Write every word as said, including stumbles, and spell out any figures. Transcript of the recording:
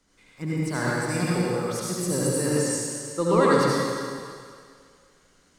And in our example verse, it says this, the Lord is